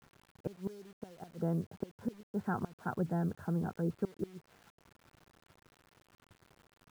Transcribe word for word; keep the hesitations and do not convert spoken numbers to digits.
It's really so evident, so please check out my chat with them coming up very shortly.